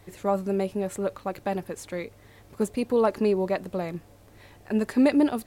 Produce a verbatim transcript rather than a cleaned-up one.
rather than making us look like Benefit Street, because people like me will get the blame. And the commitment of